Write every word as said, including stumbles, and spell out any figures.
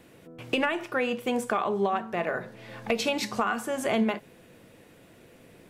In ninth grade, things got a lot better. I changed classes and met